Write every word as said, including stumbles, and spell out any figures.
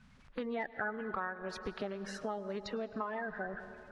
And yet Ermengarde was beginning slowly to admire her.